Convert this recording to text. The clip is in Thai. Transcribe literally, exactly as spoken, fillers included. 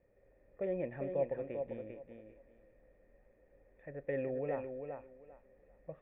ก็ยังเห็นทำตัวปกติดีใครจะไปรู้ล่ะว่า